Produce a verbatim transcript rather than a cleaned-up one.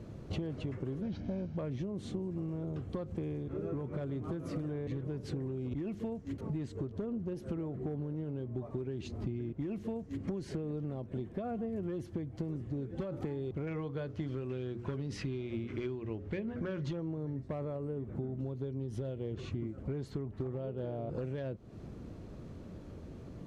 Ceea ce privește ajunsul în toate localitățile județului Ilfov, discutăm despre o comuniune București-Ilfov pusă în aplicare, respectând toate prerogativele Comisiei Europene. Mergem în paralel cu modernizarea și restructurarea R E A